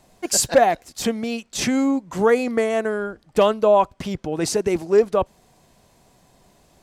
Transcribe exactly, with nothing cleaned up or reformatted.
expect to meet two Grey Manor Dundalk people. They said they've lived up